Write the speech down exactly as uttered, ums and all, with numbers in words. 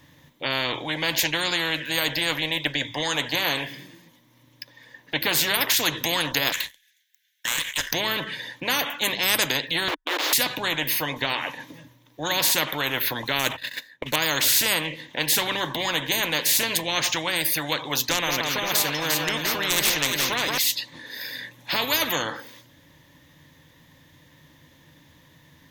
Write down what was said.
Uh, we mentioned earlier the idea of you need to be born again, because you're actually born dead. You're born not inanimate, you're, you're separated from God. We're all separated from God by our sin, and so when we're born again, that sin's washed away through what was done on the cross, and we're a new creation in Christ. However,